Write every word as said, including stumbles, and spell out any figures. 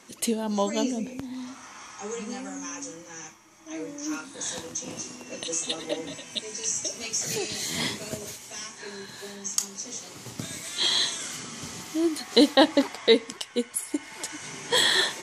Thì mà một cái mình. I would never imagine that I would have this sort of change at this level. It just makes me go back and win this competition. Yeah, I